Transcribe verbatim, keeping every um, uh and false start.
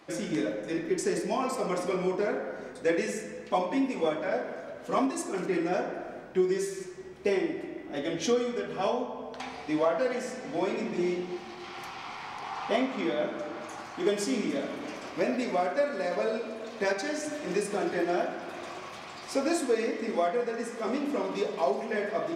See here, it's a small submersible motor that is pumping the water from this container to this tank. I can show you that how the water is going in the tank here. You can see here, when the water level touches in this container, so this way the water that is coming from the outlet of the